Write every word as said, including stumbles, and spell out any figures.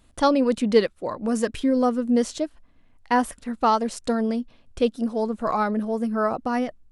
Tell me what you did it for. Was it pure love of mischief?" asked her father sternly, taking hold of her arm and holding her up by it.